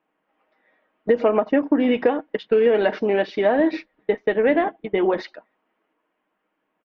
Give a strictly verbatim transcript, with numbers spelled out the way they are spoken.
De formación jurídica, estudió en las universidades de Cervera y de Huesca.